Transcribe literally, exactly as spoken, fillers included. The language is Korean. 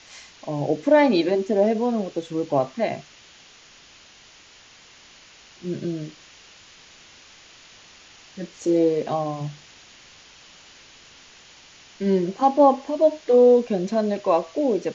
어, 오프라인 이벤트를 해보는 것도 좋을 것 같아. 응, 응. 그치, 어. 음, 팝업, 팝업도 괜찮을 것 같고, 이제